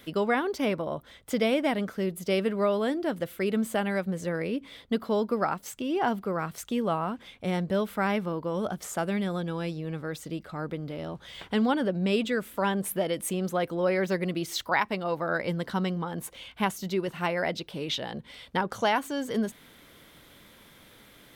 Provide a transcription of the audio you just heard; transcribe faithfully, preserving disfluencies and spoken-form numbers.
Legal Roundtable. Today, that includes David Rowland of the Freedom Center of Missouri, Nicole Gorofsky of Gorofsky Law, and Bill Freivogel of Southern Illinois University Carbondale. And one of the major fronts that it seems like lawyers are going to be scrapping over in the coming months has to do with higher education. Now, classes in the